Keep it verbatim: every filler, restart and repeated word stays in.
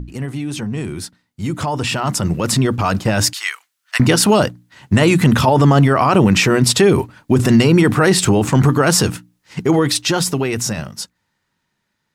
Interviews or news, you call the shots on what's in your podcast queue. And guess what? Now you can call them on your auto insurance too with the Name Your Price tool from Progressive. It works just the way it sounds.